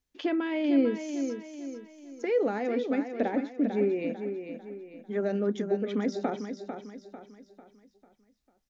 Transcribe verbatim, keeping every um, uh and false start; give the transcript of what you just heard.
Que é mais, que é mais... sei lá, eu sei acho lá, mais eu prático, acho mais prático de... de jogar no notebook, acho mais fácil. Mais fácil, mais fácil, mais fácil.